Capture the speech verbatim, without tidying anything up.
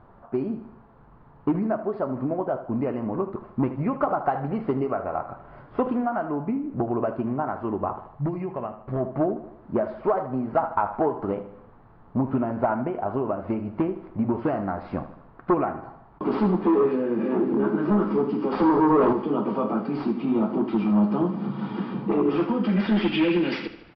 pays et bien après ça mutu moko ta kundi ale moloto mais yoka ba kabili sende bazalaka soki ngana lobi bokoloba ki ngana zoloba boyoka ba propos ya soi-disant apôtre mutu na nzambe azoloba vérité liboso ya nation tolanda s'il vous plaît dans la préoccupation on va retourner à papa Patrice et puis apôtre Jonathan je crois que tu dis que tu as